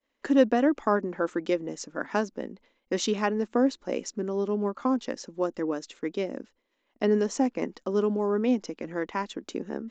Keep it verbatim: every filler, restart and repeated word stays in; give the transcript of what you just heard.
could have better pardoned her forgiveness of her husband if she had in the first place been a little more conscious of what there was to forgive, and in the second a little more romantic in her attachment to him.